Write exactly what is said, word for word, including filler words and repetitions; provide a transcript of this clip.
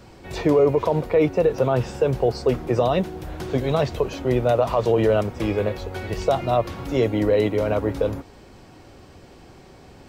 too overcomplicated. It's a nice, simple, sleek design. So you've got a nice touch screen there that has all your amenities in it, such as your sat nav, D A B radio and everything.